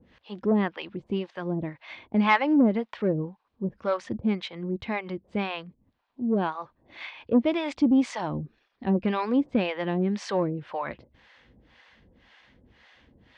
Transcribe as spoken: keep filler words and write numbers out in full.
He gladly received the letter, and having read it through with close attention, returned it, saying, "Well, if it is to be so, I can only say that I am sorry for it."